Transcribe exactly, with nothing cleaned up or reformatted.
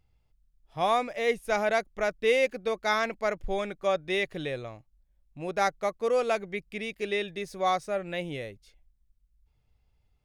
हम एहि सहरक प्रत्येक दोकान पर फोन कऽ देख लेलहुँ मुदा ककरो लग बिक्रीक लेल डिशवॉशर नहि अछि।